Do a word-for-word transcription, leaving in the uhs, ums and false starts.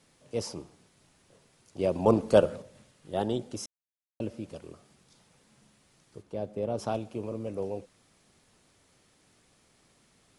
इस्म या मुनकर यानी किसी तलफी करना। तो क्या तेरह साल की उम्र में लोगों